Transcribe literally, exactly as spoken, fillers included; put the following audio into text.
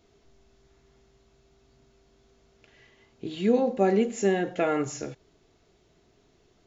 йол полиция танцев